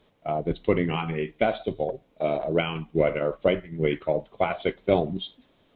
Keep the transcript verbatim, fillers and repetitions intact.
uh, that's putting on a festival uh, around what are frighteningly called classic films.